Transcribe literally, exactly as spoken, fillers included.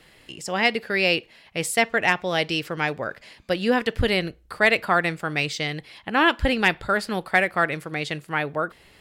So I had to create a separate Apple I D for my work, but you have to put in credit card information, and I'm not putting my personal credit card information for my work.